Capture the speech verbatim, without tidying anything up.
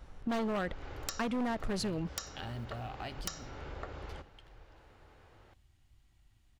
My lord, I do not presume. And uh, I can...